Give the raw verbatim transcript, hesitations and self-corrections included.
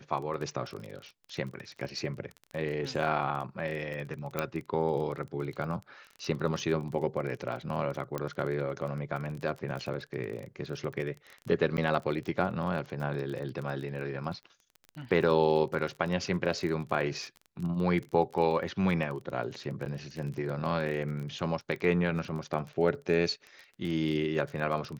favor de Estados Unidos, siempre, casi siempre, eh, sea eh, democrático o republicano, siempre hemos ido un poco por detrás, ¿no? Los acuerdos que ha habido económicamente, al final sabes que, que eso es lo que de, determina la política, ¿no? Al final el, el tema del dinero y demás, pero, pero España siempre ha sido un país muy poco, es muy neutral siempre en ese sentido, ¿no? Eh, somos pequeños, no somos tan fuertes y, y al final vamos un